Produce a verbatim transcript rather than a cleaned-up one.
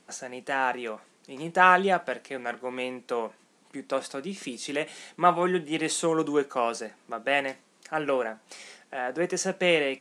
sanitario in Italia perché è un argomento piuttosto difficile, ma voglio dire solo due cose, va bene? Allora, eh, dovete sapere